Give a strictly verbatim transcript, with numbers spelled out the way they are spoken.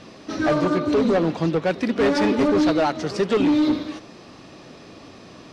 Advocate Taiyab Alam Khandakar তিনি পেয়েছেন একুশ হাজার আটশো ছেচল্লিশ ভোট।